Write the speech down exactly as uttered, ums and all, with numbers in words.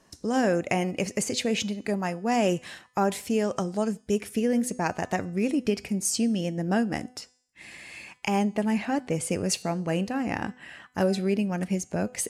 explode. And if a situation didn't go my way, I would feel a lot of big feelings about that that really did consume me in the moment. And then I heard this. It was from Wayne Dyer. I was reading one of his books